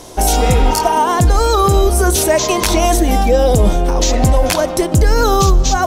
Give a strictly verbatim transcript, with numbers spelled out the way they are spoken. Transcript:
I swear if I lose a second chance with you, I wouldn't know what to do. I